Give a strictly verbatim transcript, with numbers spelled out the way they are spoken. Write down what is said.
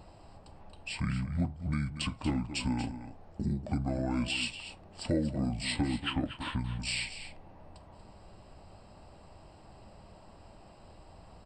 So you would need to go to Organise, folder and search options.